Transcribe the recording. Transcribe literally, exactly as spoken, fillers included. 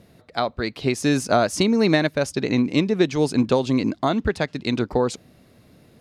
Outbreak cases uh, seemingly manifested in individuals indulging in unprotected intercourse